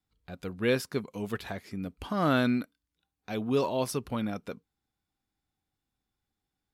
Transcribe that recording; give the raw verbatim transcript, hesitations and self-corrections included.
At the risk of overtaxing the pun, I will also point out that